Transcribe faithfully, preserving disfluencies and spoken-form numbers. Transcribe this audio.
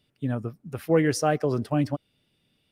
you know, the, the four year cycles in twenty twenty